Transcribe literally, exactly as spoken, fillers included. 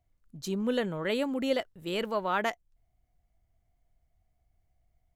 ஜிம்முல நுழைய முடியல, வேர்வ வாட.